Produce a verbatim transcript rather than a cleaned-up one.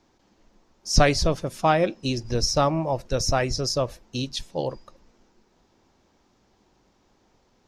Size of a file is the sum of the sizes of each fork.